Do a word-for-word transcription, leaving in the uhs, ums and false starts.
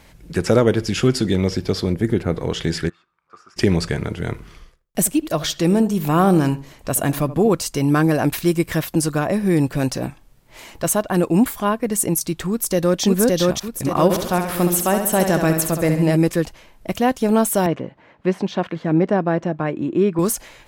Der Zeitarbeit jetzt die Schuld zu geben, dass sich das so entwickelt hat ausschließlich. Das System muss geändert werden. Es gibt auch Stimmen, die warnen, dass ein Verbot den Mangel an Pflegekräften sogar erhöhen könnte. Das hat eine Umfrage des Instituts der deutschen Wirtschaft im Auftrag von zwei Zeitarbeitsverbänden ermittelt, erklärt Jonas Seidel, wissenschaftlicher Mitarbeiter bei I E G U S,